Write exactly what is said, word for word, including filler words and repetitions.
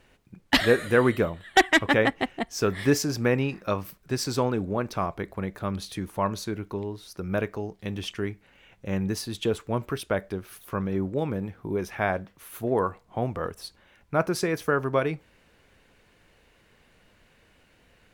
There, there we go. Okay. So this is many of, this is only one topic when it comes to pharmaceuticals, the medical industry. And this is just one perspective from a woman who has had four home births. Not to say it's for everybody.